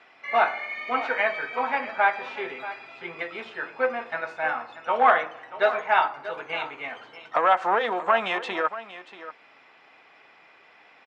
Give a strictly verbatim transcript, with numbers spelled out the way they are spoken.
But once you're entered, go ahead and practice shooting so you can get used to your equipment and the sounds. Don't worry, it doesn't count until the game begins. A referee will bring you to your...